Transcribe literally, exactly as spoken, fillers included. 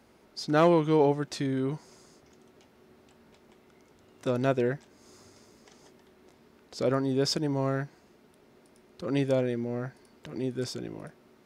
So now we'll go over to the nether. So I don't need this anymore. Don't need that anymore. Don't need this anymore.